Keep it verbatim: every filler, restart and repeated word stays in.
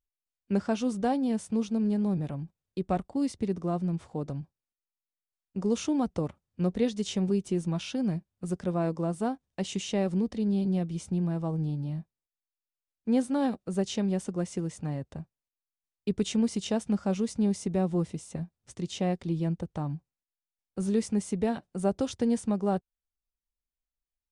Нахожу здание с нужным мне номером и паркуюсь перед главным входом. Глушу мотор, но прежде чем выйти из машины, закрываю глаза, ощущая внутреннее необъяснимое волнение. Не знаю, зачем я согласилась на это. И почему сейчас нахожусь не у себя в офисе, встречая клиента там. Злюсь на себя за то, что не смогла